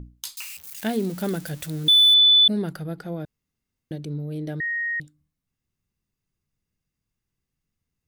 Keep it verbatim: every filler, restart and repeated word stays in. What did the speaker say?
Ayi Mukama Katonda, kuuma Kabaka wa Nadi Muwenda.